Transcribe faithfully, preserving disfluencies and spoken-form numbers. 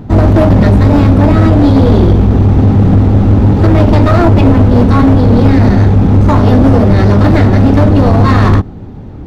เราเป็นนักแสดงก็ได้นี่ทำไมแกต้องเอาเป็นวันนี้ตอนนี้อ่ะของอย่างอื่นนะเราก็หามาให้ต้องเยอะอ่ะ